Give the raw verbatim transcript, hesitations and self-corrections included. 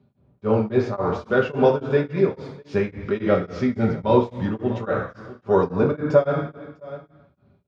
Don't miss our special Mother's Day deals. Save big on the season's most beautiful trends. For a limited time,